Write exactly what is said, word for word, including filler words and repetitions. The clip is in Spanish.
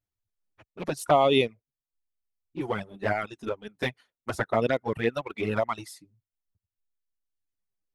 Pero pues estaba bien. Y bueno, ya literalmente me sacaron era corriendo porque era malísimo.